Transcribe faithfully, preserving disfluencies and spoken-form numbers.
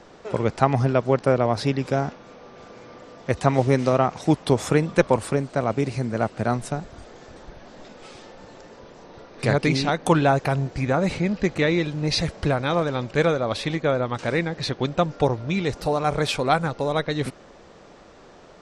porque estamos en la puerta de la Basílica. Estamos viendo ahora justo frente por frente a la Virgen de la Esperanza. Fíjate, aquí... Isaac, con la cantidad de gente que hay en esa explanada delantera de la Basílica de la Macarena, que se cuentan por miles, toda la Resolana, toda la calle...